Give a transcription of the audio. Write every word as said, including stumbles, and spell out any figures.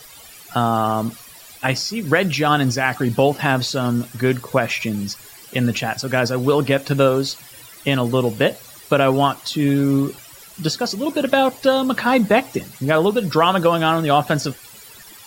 Um, I see Red John and Zachary both have some good questions in the chat. So, guys, I will get to those in a little bit, but I want to discuss a little bit about uh, Mekhi Becton. We got a little bit of drama going on on the offensive